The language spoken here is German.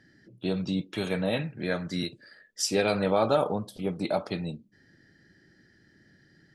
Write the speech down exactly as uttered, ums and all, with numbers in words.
Wir haben die Pyrenäen, wir haben die Sierra Nevada und wir haben die Apennin.